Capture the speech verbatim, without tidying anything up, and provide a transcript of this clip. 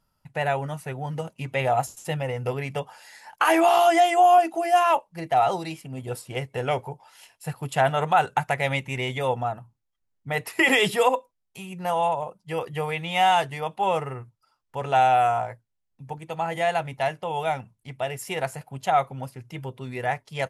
Esperaba unos segundos y pegaba ese merendo grito. ¡Ahí voy, ahí voy, cuidado! Gritaba durísimo y yo, sí, este loco. Se escuchaba normal hasta que me tiré yo, mano. Me tiré yo y no, yo, yo venía, yo iba por, por la, un poquito más allá de la mitad del tobogán y pareciera, se escuchaba como si el tipo estuviera aquí